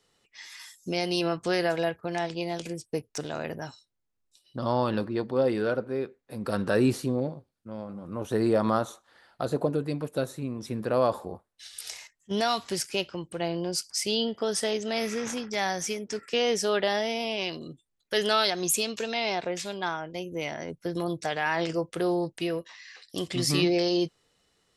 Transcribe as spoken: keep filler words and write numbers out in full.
Me anima poder hablar con alguien al respecto, la verdad. No, en lo que yo pueda ayudarte, encantadísimo. No, no, no se diga más. ¿Hace cuánto tiempo estás sin, sin trabajo? No, pues que compré unos cinco o seis meses y ya siento que es hora de, pues no, a mí siempre me había resonado la idea de pues montar algo propio, Ujú. inclusive